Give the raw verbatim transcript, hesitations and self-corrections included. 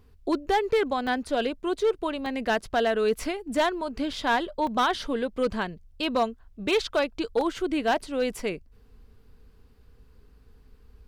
উদ্যানটির বনাঞ্চলে প্রচুর পরিমাণে গাছপালা রয়েছে যার মধ্যে শাল ও বাঁশ হল প্রধান এবং বেশ কয়েকটি ঔষধি গাছ রয়েছে।